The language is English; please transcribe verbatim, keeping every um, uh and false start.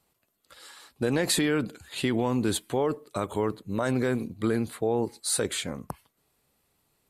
The next year he won the Sport Accord Mingott blindfold section.